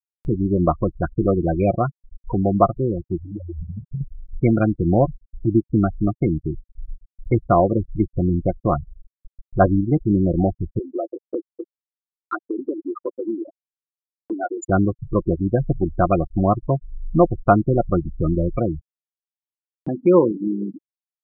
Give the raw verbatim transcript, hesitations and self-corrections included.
que viven bajo el flagelo de la guerra, con bombardeos y siembran temor y víctimas inocentes. Esta obra es tristemente actual. La Biblia tiene un hermoso ejemplo al respecto, aquel del viejo Tobías, quien arriesgando su propia vida sepultaba a los muertos, no obstante la prohibición del rey. Hay que hoy